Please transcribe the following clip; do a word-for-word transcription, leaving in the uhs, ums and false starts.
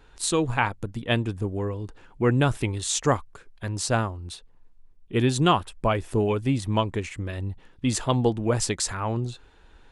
so hap at the end of the world, where nothing is struck and sounds. It is not, by Thor, these monkish men, these humbled Wessex hounds.